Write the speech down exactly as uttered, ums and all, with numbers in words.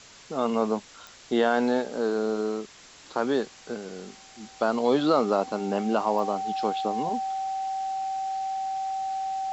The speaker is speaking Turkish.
Anladım. Yani e, tabii e, ben o yüzden zaten nemli havadan hiç hoşlanmam.